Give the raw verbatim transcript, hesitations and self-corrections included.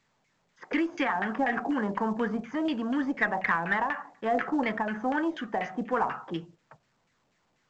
Scrisse anche alcune composizioni di musica da camera e alcune canzoni su testi polacchi.